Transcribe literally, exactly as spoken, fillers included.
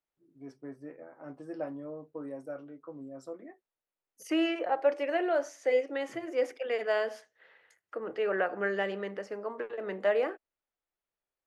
Después de, antes del año, ¿podías darle comida sólida? Sí, a partir de los seis meses, ya es que le das, como te digo, la como la alimentación complementaria.